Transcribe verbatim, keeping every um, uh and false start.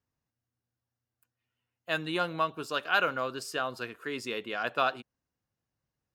And the young monk was like, "I don't know, this sounds like a crazy idea." I thought he